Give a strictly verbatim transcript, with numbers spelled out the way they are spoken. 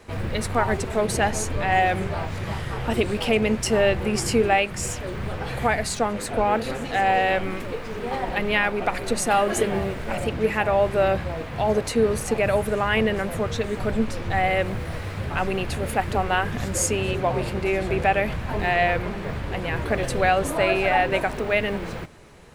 It's quite hard to process. Um, I think we came into these two legs quite a strong squad, um, and yeah, we backed ourselves, and I think we had all the all the tools to get over the line, and unfortunately we couldn't. Um, and we need to reflect on that and see what we can do and be better. Um, and yeah, credit to Wales, they uh, they got the win. And